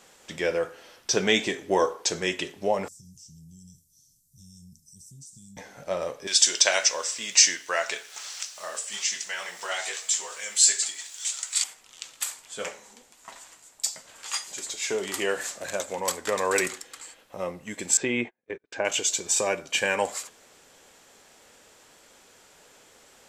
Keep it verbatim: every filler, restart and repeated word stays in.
together to make it work, to make it one. Uh, is to attach our feed chute bracket, our feed chute mounting bracket to our M sixty. So, just to show you here, I have one on the gun already. Um, you can see it attaches to the side of the channel.